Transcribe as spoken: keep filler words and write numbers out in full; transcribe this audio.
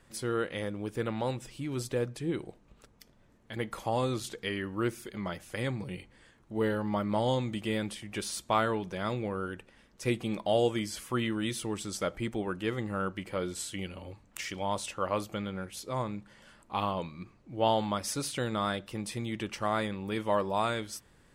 and within a month he was dead too. And it caused a rift in my family where my mom began to just spiral downward, taking all these free resources that people were giving her because, you know, she lost her husband and her son, um, while my sister and I continued to try and live our lives.